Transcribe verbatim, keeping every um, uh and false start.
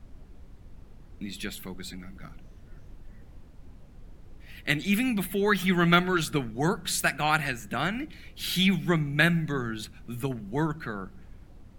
And he's just focusing on God. And even before he remembers the works that God has done, he remembers the worker